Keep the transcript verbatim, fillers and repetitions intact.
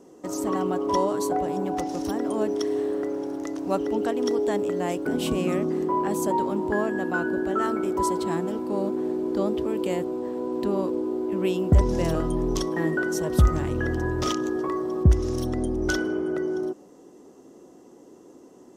Salamat po sa inyong pagpapanood. Huwag pong kalimutan i-like and share. At sa doon po na bago pa lang dito sa channel ko, don't forget to ring that bell and subscribe.